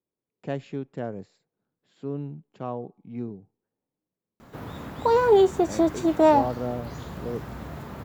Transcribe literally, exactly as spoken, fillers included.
Cashew Terrace, Soo Chow You, 고양이 씨 and 주집에 Edgewater Road.